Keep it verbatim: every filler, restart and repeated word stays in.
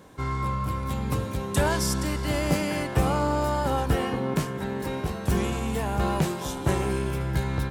Dusty day dawning, three hours late.